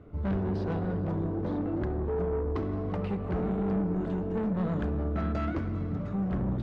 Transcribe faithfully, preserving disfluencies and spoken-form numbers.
Avisarnos que cuando yo te amaba